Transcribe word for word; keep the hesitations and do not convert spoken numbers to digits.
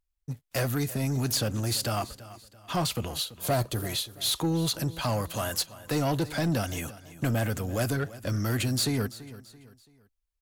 everything would suddenly stop. Hospitals, factories, schools, and power plants, they all depend on you, no matter the weather, emergency, or